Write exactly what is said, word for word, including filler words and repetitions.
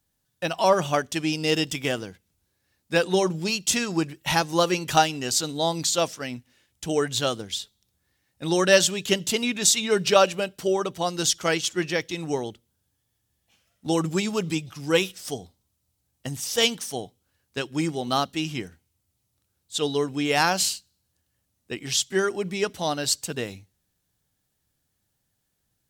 and our heart to be knitted together. That, Lord, we too would have loving kindness and long suffering towards others. And Lord, as we continue to see your judgment poured upon this Christ-rejecting world, Lord, we would be grateful and thankful that we will not be here. So, Lord, we ask that your Spirit would be upon us today.